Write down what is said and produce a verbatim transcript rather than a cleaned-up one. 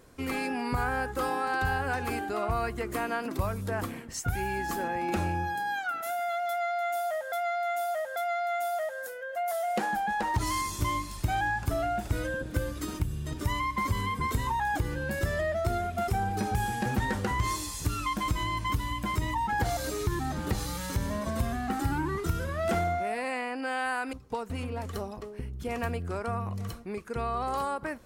Λίμα το άλυτο και κάναν βόλτα στη ζωή. Ένα ποδήλατο και ένα μικρό, μικρό παιδί